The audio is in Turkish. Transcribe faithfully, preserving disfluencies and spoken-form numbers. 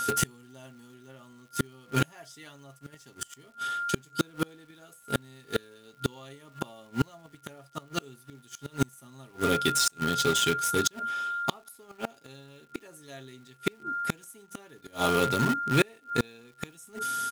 teoriler, meoriler anlatıyor. Böyle her şeyi anlatmaya çalışıyor. Çocukları böyle biraz hani e, doğaya bağımlı ama bir taraftan da özgür düşünen insanlar olarak yetiştirmeye çalışıyor kısaca. Abi sonra e, biraz ilerleyince film karısı intihar ediyor abi adamın ve e, karısını